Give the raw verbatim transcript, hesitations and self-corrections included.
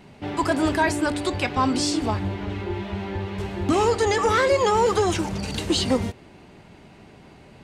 Bu kadının karşısında tutuk yapan bir şey var. Ne oldu? Ne bu halin? Ne oldu? Çok kötü bir şey oldu.